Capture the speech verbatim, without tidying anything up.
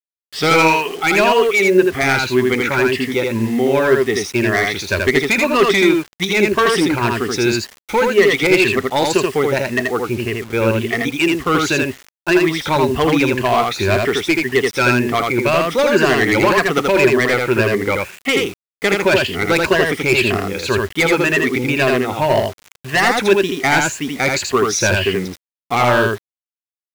So, I know in the past we've been trying to get more of this interaction stuff, because people go to the in-person conferences for the education, but also for that networking capability and the in-person, I think we just call them podium talks, because after a speaker gets done talking about flow design, you walk up to the podium right after them and go, hey, got a question, I'd like clarification on this, or do you have a minute we can meet out in the hall? That's what the Ask the Expert sessions are